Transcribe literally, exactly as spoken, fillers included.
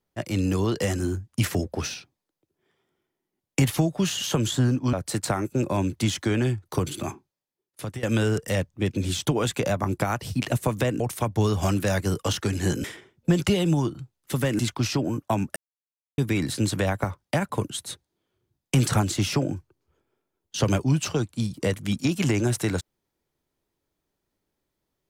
end noget andet i fokus. Et fokus, som siden ud til tanken om de skønne kunstnere. For dermed at med den historiske avantgarde helt er forvandlet fra både håndværket og skønheden. Men derimod forvandlet diskussionen om bevægelsens værker er kunst. En transition, som er udtrykt i, at vi ikke længere stiller